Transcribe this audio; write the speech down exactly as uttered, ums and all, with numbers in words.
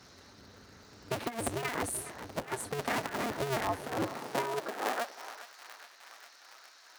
Because yes, yes, we got an email from Olga.